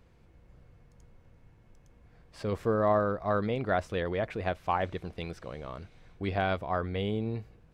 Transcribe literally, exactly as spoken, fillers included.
So for our, our main grass layer, we actually have five different things going on. We have our main